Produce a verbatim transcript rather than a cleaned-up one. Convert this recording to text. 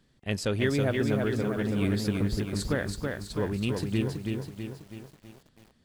And so here and we so have here the numbers that we're going to use to complete the square. square. So what we need to do